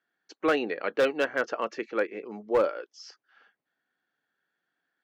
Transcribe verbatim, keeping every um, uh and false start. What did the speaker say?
explain it. I don't know how to articulate it in words.